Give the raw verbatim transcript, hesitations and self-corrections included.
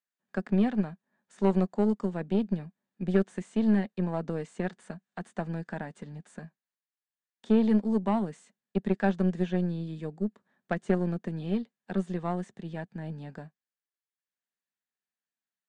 как мерно, словно колокол в обедню, бьется сильное и молодое сердце отставной карательницы. Кейлин улыбалась, и при каждом движении ее губ по телу Натаниэль разливалась приятная нега.